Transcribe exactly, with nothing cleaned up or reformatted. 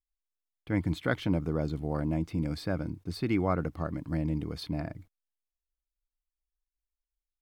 During construction of the reservoir in nineteen oh seven, the city water department ran into a snag.